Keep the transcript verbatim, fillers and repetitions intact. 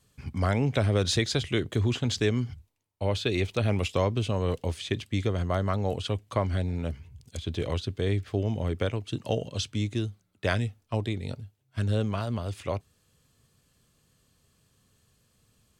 mange, der har været seksårsløb, kan huske hans stemme. Også efter han var stoppet som officiel speaker, hvad han var i mange år, så kom han, altså det er også tilbage i Forum og i Ballerup-tiden, over og speakede Derny-afdelingerne. Han havde meget, meget flot